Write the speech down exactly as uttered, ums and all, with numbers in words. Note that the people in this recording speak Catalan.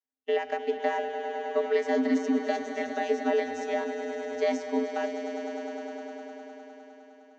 La capital, com les altres ciutats del País Valencià, ja és compacta.